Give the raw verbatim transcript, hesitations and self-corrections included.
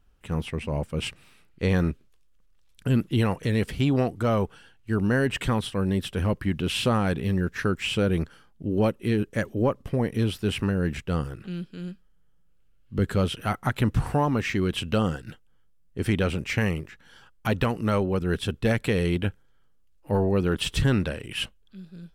counselor's office. And, and, you know, and if he won't go, your marriage counselor needs to help you decide in your church setting, what is, at what point is this marriage done? Mm-hmm. Because I, I can promise you it's done if he doesn't change. I don't know whether it's a decade or whether it's ten days. Mm-hmm.